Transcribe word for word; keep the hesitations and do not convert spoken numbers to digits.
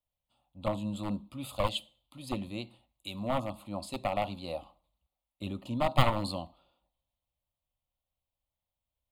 dans une zone plus fraîche, plus élevée et moins influencée par la rivière. Et le climat, parlons-en.